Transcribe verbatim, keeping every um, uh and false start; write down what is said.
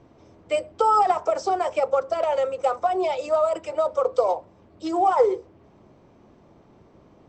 De todas las personas que aportaran a mi campaña, iba a ver que no aportó. Igual.